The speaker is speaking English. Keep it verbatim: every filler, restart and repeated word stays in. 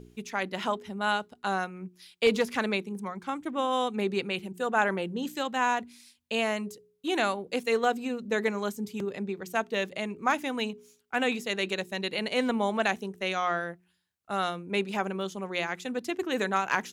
You tried to help him up. Um, it just kind of made things more uncomfortable. Maybe it made him feel bad or made me feel bad. And, you know, if they love you, they're going to listen to you and be receptive. And my family, I know you say they get offended. And in the moment, I think they are um, maybe have an emotional reaction. But typically, they're not actually